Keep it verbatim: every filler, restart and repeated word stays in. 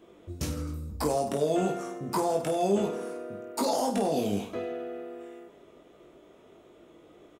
Gobble, gobble, gobble.